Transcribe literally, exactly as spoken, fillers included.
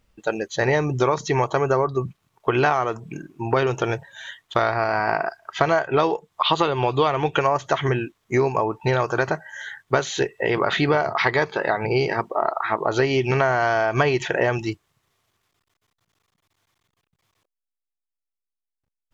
الانترنت. ثانيا دراستي معتمده برضو كلها على الموبايل والانترنت. ف... فانا لو حصل الموضوع انا ممكن اه استحمل يوم او اتنين او تلاته، بس يبقى في بقى حاجات يعني ايه، هبقى هبقى زي ان انا ميت في الايام دي.